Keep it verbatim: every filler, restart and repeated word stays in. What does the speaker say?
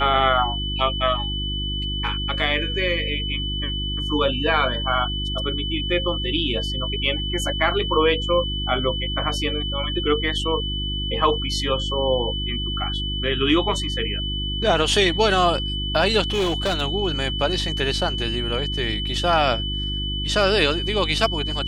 a, a, a caer de, en, en frugalidades, a, a permitirte tonterías, sino que tienes que sacarle provecho a lo que estás haciendo en este momento, y creo que eso es auspicioso en tu caso. Lo digo con sinceridad. Claro, sí. Bueno, ahí lo estuve buscando en Google, me parece interesante el libro este. Quizá, quizá digo, digo quizá porque tengo